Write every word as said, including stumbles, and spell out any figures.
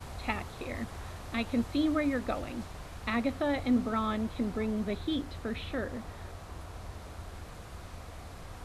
tack here. I can see where you're going. Agatha and Braun can bring the heat for sure.